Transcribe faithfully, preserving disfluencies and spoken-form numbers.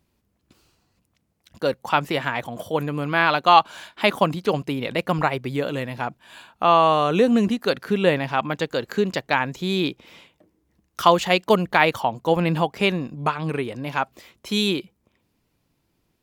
เกิดความเสียหายของคนจำนวนมากแล้วก็ให้คนที่โจมตีเนี่ยได้กำไรไปเยอะเลยนะครับเอ่อเรื่องนึงที่เกิดขึ้นเลยนะครับมันจะเกิดขึ้นจากการที่เขาใช้กลไกของ governance token บางเหรียญนะครับที่